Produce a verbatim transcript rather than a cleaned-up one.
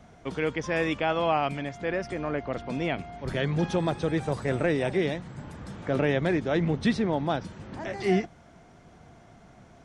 Yo creo que se ha dedicado a menesteres que no le correspondían. Porque hay muchos más chorizos que el rey aquí, ¿eh? Que el rey emérito, hay muchísimos más. Eh, y